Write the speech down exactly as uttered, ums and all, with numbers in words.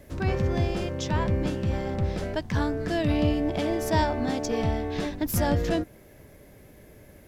Briefly trap me here, but conquering is out, my dear, and so from